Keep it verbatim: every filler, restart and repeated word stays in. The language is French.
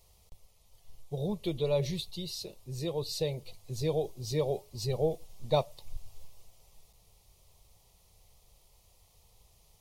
Route de la Justice, zéro cinq, zéro zéro zéro Gap